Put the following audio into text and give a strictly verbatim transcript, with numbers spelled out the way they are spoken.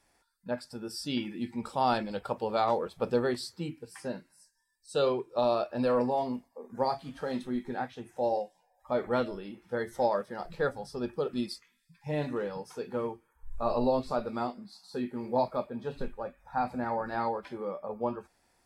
next to the sea that you can climb in a couple of hours, but they're very steep ascents. So, uh, and there are long rocky terrains where you can actually fall quite readily, very far if you're not careful. So they put up these handrails that go uh, alongside the mountains, so you can walk up in just a, like half an hour, an hour to a, a wonderful